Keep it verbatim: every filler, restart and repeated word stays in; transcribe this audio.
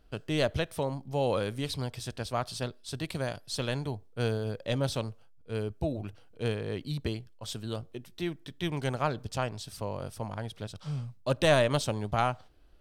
Så det er platform, hvor øh, virksomheder kan sætte deres varer til salg. Så det kan være Zalando, øh, Amazon, øh, Bol, øh, eBay osv. Det, det, det, det er jo en generel betegnelse for, øh, for markedspladser. Mm. Og der er Amazon jo bare